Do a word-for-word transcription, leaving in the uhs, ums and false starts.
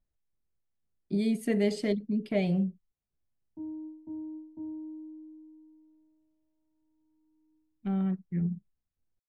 E aí você deixa ele com quem? Ah, legal.